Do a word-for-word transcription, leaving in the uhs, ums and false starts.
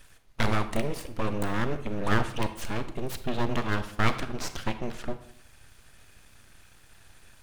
Allerdings übernahm im Laufe der Zeit insbesondere auf weiteren Strecken